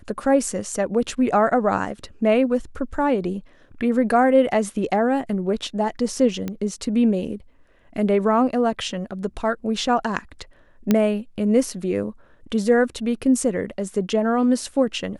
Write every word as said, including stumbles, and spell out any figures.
The crisis at which we are arrived may, with propriety, be regarded as the era in which that decision is to be made, and a wrong election of the part we shall act may, in this view, deserve to be considered as the general misfortune